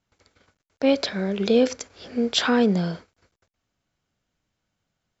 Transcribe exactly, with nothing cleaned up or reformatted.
Peter lived in China.